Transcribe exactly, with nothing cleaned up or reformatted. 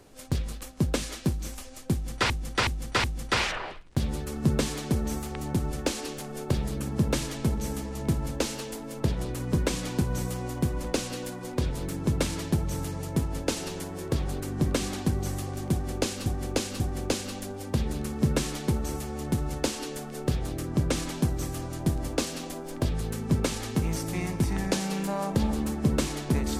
It's been too long, it's